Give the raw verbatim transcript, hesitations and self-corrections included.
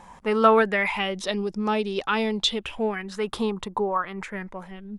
They lowered their heads, and with mighty, iron-tipped horns they came to gore and trample him.